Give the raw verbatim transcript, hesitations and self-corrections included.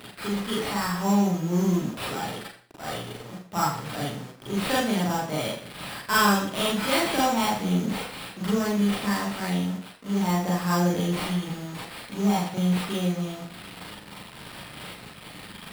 It's our whole mood, like, like, wow, like, it's something about that. Um, and just so happens, during this time frame, you have the holiday season, you have Thanksgiving,